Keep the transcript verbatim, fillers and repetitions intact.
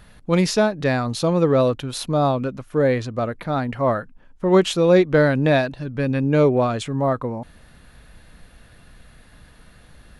When he sat down, some of the relatives smiled at the phrase about a kind heart, for which the late baronet had been in no wise remarkable.